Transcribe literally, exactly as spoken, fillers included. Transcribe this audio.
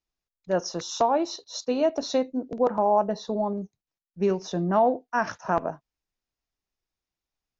Dat se seis steatesitten oerhâlde soene, wylt se no acht hawwe.